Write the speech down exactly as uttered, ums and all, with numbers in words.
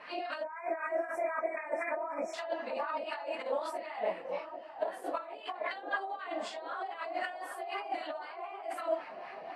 दिलों से रह रहे थे, बस बड़ी घटना हुआ इंशाअल्लाह